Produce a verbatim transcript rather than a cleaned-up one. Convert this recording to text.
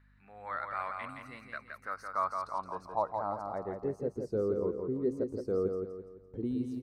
more about anything that we've discussed on this podcast, either this episode or previous episodes, please